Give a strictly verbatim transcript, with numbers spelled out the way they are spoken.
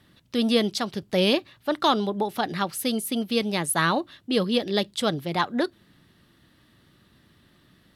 Tuy nhiên, trong thực tế, vẫn còn một bộ phận học sinh, sinh viên nhà giáo biểu hiện lệch chuẩn về đạo đức,